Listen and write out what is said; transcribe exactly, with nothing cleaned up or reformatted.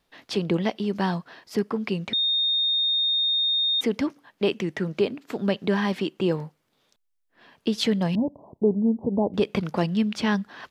Chỉnh đốn lại yêu bào rồi cung kính thưa: sư thúc, đệ tử Thường Tiễn phụng mệnh đưa hai vị tiểu. Y chưa nói hết, đột nhiên trên đại điện thần quái nghiêm trang